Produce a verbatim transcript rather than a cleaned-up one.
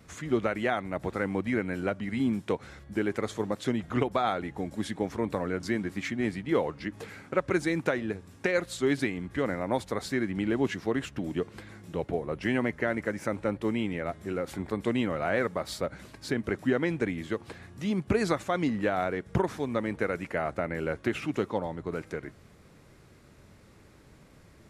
filo d'Arianna, potremmo dire, nel labirinto delle trasformazioni globali con cui si confrontano le aziende ticinesi di oggi, rappresenta il terzo esempio nella nostra serie di Mille Voci Fuori Studio, dopo la Genio Meccanica di Sant'Antonini e la, e la Sant'Antonino e la Airbus, sempre qui a Mendrisio, di impresa familiare profondamente radicata nel tessuto economico del territorio.